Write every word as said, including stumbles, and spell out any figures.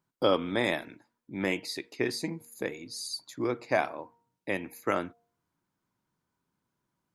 A man makes a kissing face to a cow in front